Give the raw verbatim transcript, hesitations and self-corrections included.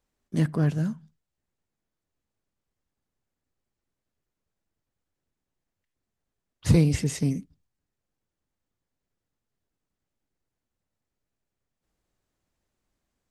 ¿De acuerdo? Sí, sí, sí.